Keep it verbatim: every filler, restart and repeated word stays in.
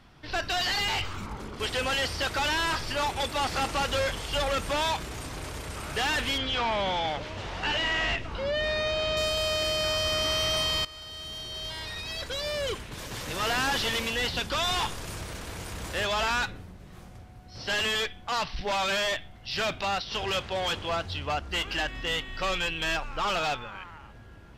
Pas de l'air. Faut que je démolisse ce connard, sinon on passera pas de sur le pont d'Avignon. Allez. Et voilà, j'ai éliminé ce corps. Et voilà. Salut, enfoiré. Je passe sur le pont et toi, tu vas t'éclater comme une merde dans le ravin.